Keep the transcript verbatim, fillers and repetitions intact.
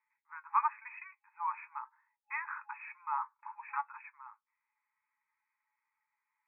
והדבר השלישי זו אשמה. איך אשמה, תחושת אשמה,